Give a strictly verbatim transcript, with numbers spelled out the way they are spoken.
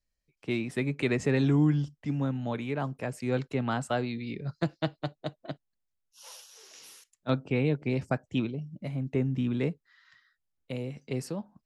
que dice que quiere ser el último en morir, aunque ha sido el que más ha vivido. Ok, ok, es factible, es entendible eh, eso.